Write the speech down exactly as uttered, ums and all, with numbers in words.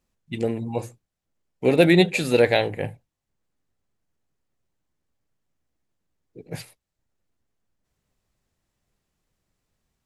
İnanılmaz. Burada bin üç yüz lira kanka.